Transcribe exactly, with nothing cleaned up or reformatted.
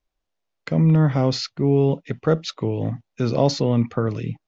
Cumnor House School, a prep school, is also in Purley.